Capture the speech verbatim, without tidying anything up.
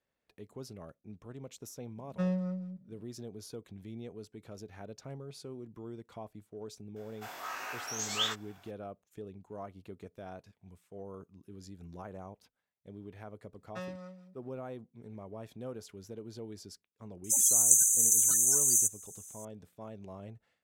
a Cuisinart, and pretty much the same model. The reason it was so convenient was because it had a timer, so it would brew the coffee for us in the morning. First thing in the morning, we'd get up feeling groggy, go get that before it was even light out, and we would have a cup of coffee. But what I and my wife noticed was that it was always just on the weak side, and it was really difficult to find the fine line